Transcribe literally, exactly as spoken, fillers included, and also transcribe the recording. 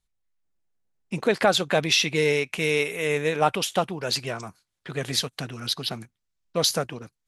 In quel caso capisci che, che, eh, la tostatura si chiama, più che risottatura, scusami. Tostatura.